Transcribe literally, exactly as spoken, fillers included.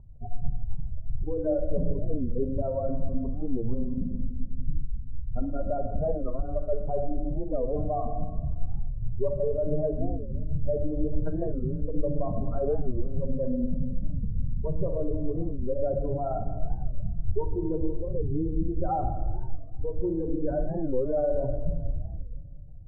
ولا تموتن إلا وأنتم مسلمون. أما بعد فإن أصدق الحديث كتاب الله وخير الهدي هدي محمد صلى الله عليه وسلم وشر الأمور محدثاتها وكل محدثة بدعة وكل بدعة ضلالة